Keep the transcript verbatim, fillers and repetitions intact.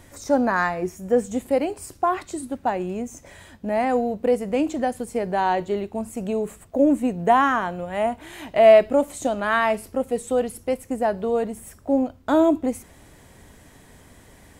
profissionais das diferentes partes do país, né? O presidente da sociedade, ele conseguiu convidar, não é, é, profissionais, professores, pesquisadores com ampla